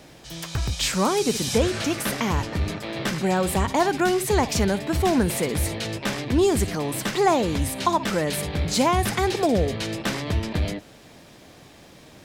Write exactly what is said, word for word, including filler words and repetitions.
Try the Today Tix app. Browse our ever-growing selection of performances, musicals, plays, operas, jazz and more.